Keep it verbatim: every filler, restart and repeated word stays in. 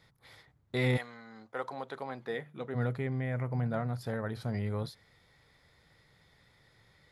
Em, pero como te comenté, lo primero que me recomendaron hacer varios amigos